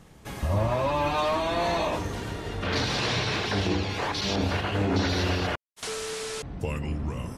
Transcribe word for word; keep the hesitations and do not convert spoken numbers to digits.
Final round.